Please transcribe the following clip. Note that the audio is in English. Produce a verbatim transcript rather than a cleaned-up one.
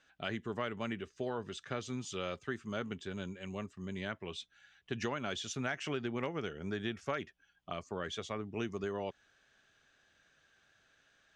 Uh, he provided money to four of his cousins, uh, three from Edmonton and, and one from Minneapolis, to join ISIS. And actually, they went over there and they did fight uh, for ISIS. I believe they were all